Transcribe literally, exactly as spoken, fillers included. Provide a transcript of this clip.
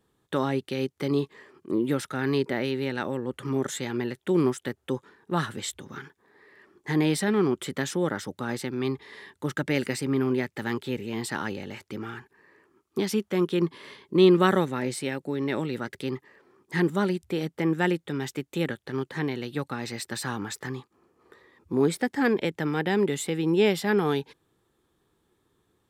toaikeitteni, joskaan niitä ei vielä ollut morsiamelle tunnustettu, vahvistuvan. Hän ei sanonut sitä suorasukaisemmin, koska pelkäsi minun jättävän kirjeensä ajelehtimaan. Ja sittenkin, niin varovaisia kuin ne olivatkin, hän valitti, etten välittömästi tiedottanut hänelle jokaisesta saamastani. Muistathan, että Madame de Sévigné sanoi,